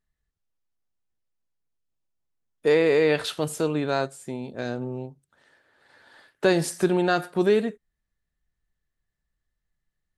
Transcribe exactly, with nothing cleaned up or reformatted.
É, é a responsabilidade, sim. Hum, tens determinado poder